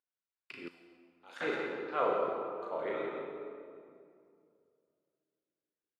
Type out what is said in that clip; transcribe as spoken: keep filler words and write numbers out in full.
Cyw, achub, hawl, coil.